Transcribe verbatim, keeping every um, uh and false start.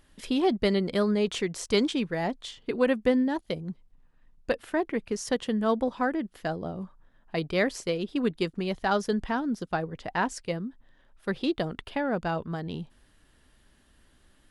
If he had been an ill-natured, stingy wretch, it would have been nothing. But Frederick is such a noble-hearted fellow. I dare say he would give me a thousand pounds if I were to ask him, for he don't care about money."